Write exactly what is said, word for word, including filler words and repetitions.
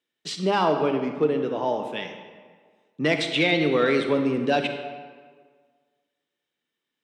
It's now going to be put into the Hall of Fame. Next January is when the induction...